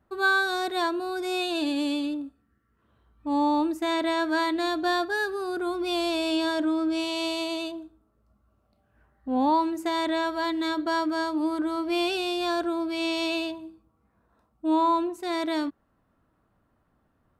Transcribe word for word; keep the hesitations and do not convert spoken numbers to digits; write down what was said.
வாரமுதே ஓம் சரவண பவ குருவே அருவே ஓம் சரவண பவ குருவே அருவே ஓம் சர